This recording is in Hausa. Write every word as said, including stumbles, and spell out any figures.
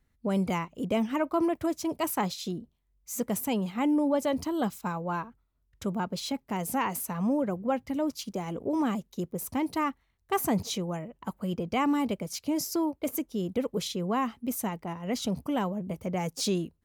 wanda idan har gwamnatocin ƙasashe suka sanya hannu wajen tallafawa, to babu shakka za a samu raguwar talauci da al'umma ke fuskanta, kasancewar akwai da dama daga cikinsu da suke durƙushewa bisa ga rashin kulawar da ta dace.